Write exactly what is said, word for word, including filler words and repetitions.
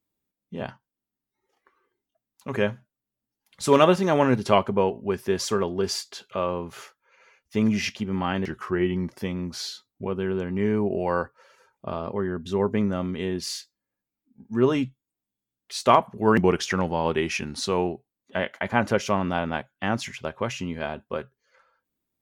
Yeah. Okay. So another thing I wanted to talk about with this sort of list of things you should keep in mind as you're creating things, whether they're new or uh, or you're absorbing them, is really stop worrying about external validation. So I, I kind of touched on that in that answer to that question you had, but